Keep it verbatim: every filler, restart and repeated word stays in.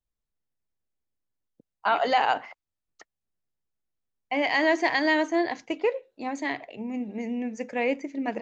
أه لا، انا مثلا انا مثلا افتكر، يعني مثلا من من ذكرياتي في المدرسه